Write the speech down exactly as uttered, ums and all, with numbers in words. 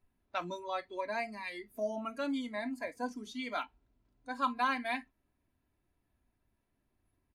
แต่มึงลอยตัวได้ไงโฟมมันก็มีแม้มึงใส่เสื้อชูชีพอ่ะก็ทำได้ไหม